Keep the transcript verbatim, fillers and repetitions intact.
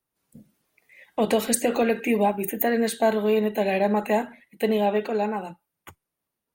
Autogestio kolektiboa bizitzaren esparru gehienetara eramatea etenik gabeko lana da.